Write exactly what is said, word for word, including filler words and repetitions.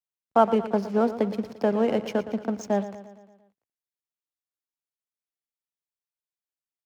Фабрика звезд один второй отчетный концерт.